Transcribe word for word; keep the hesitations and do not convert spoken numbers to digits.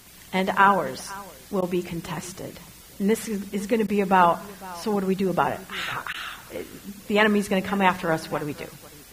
and ours will be contested. And this is, is going to be about, so what do we do about it? The enemy's going to come after us. What do we do?